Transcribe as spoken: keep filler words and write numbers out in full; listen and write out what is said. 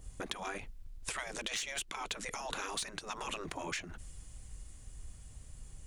went away, through the disused part of the old house into the modern portion.